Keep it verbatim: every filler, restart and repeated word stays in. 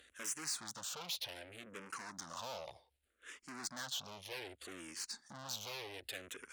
As this was the first time he'd been called to the hall, he was naturally very pleased, and was very attentive.